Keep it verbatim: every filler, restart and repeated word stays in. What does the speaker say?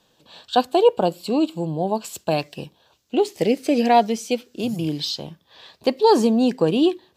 Шахтарі працюють в умовах спеки – плюс тридцять градусів і більше. Тепло земній корі